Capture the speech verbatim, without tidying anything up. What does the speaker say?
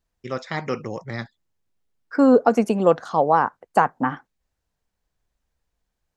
มีรสชาติโดดๆไหมครับคือเอาจริงๆรสเขาอะจัดนะ